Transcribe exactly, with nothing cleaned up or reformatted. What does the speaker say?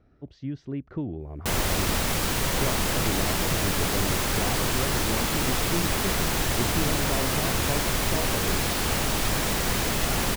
helps you sleep cool on hot days.